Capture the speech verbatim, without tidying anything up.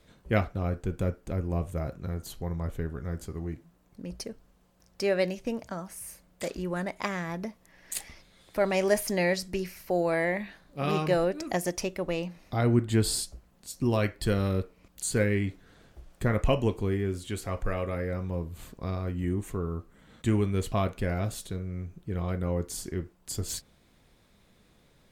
Yeah, no, I did that. I love that. That's one of my favorite nights of the week. Me too. Do you have anything else that you want to add for my listeners before we um, go t- as a takeaway? I would just like to say kind of publicly is just how proud I am of uh, you for doing this podcast. And, you know, I know it's, it's a